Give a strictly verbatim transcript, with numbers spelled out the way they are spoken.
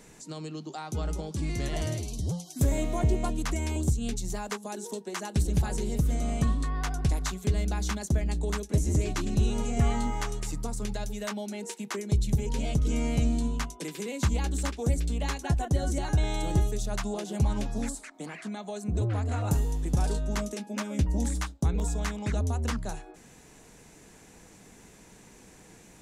Não me iludo agora com o que vem. Vem, pode ir pra que tem. Cientizado, vários for pesado sem fazer refém. Já tive lá embaixo, minhas pernas correu, precisei de ninguém. Situações da vida, momentos que permitem ver quem é quem. Privilegiado só por respirar, grata a Deus e amém. Olho fechado, algema no pulso. Pena que minha voz não deu pra calar. Preparo por um tempo meu impulso, mas meu sonho não dá pra trancar.